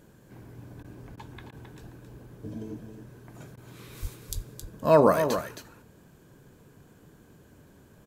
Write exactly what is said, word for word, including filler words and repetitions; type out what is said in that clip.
All right. All right.